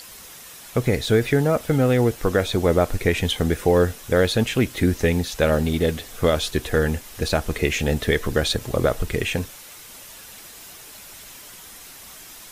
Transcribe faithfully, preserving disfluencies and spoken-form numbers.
Okay, so if you're not familiar with progressive web applications from before, there are essentially two things that are needed for us to turn this application into a progressive web application.